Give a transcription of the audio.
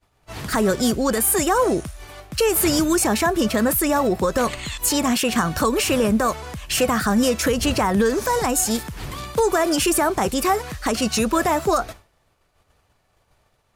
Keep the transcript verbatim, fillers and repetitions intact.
还有义乌的四一五。这次义乌小商品城的四一五活动，七大市场同时联动，十大行业垂直展轮番来袭。不管你是想摆地摊还是直播带货，